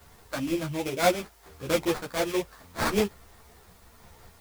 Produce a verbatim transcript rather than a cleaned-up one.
también las novedades, pero hay que sacarlo bien